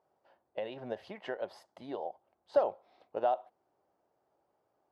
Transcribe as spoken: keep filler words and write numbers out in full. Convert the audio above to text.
and even the future of steel. So, without